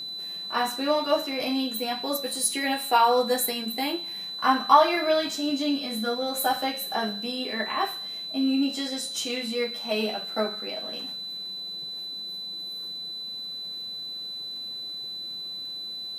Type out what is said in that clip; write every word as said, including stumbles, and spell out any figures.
Uh, so we won't go through any examples, but just you're going to follow the same thing. Um, all you're really changing is the little suffix of B or F, and you need to just choose your K appropriately.